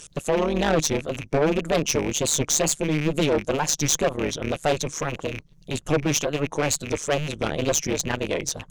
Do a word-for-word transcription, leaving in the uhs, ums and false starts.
The following narrative of the bold adventure which has successfully revealed the last discoveries and the fate of Franklin is published at the request of the friends of our illustrious navigator.